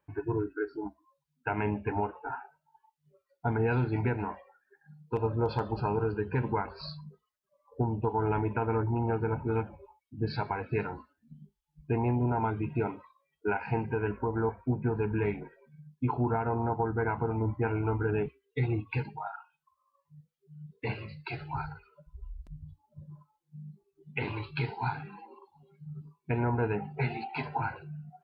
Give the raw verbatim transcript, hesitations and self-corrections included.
seguro y presuntamente muerta. A mediados de invierno, todos los acusadores de Kedwards, junto con la mitad de los niños de la ciudad, desaparecieron. Temiendo una maldición, la gente del pueblo huyó de Blaine y juraron no volver a pronunciar el nombre de Eli Kedward. Eli Kedward. Eli Kedward. El nombre de Eli Kedward